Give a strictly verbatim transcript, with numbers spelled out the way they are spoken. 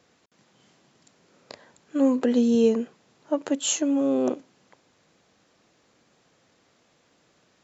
ну блин а почему